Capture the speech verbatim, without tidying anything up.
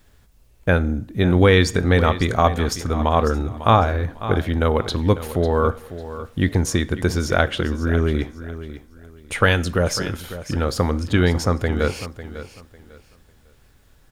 and in ways that may not be obvious to the modern eye, but if you know what to look for, you can see that this is actually really transgressive. You know, someone's doing something that